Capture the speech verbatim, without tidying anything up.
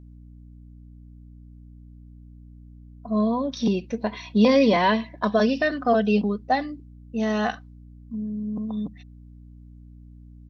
Oh gitu Kak. Iya ya, apalagi kan kalau di hutan ya, hmm,